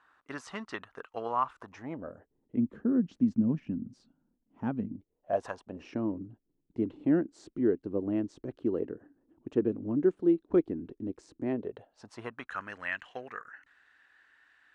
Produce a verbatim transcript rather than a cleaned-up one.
It is hinted that Olaf the Dreamer encouraged these notions, having, as has been shown, the inherent spirit of a land speculator, which had been wonderfully quickened and expanded since he had become a landholder.